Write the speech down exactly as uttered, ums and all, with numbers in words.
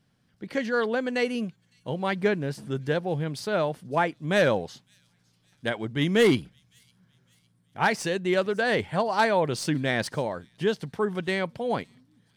Because you're eliminating, oh my goodness, the devil himself, white males. That would be me. I said the other day, hell, I ought to sue NASCAR just to prove a damn point.